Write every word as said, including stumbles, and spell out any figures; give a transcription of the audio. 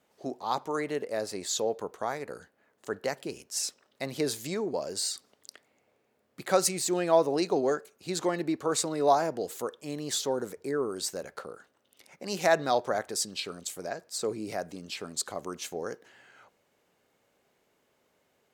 who operated as a sole proprietor for decades. And his view was, because he's doing all the legal work, he's going to be personally liable for any sort of errors that occur. And he had malpractice insurance for that, so he had the insurance coverage for it.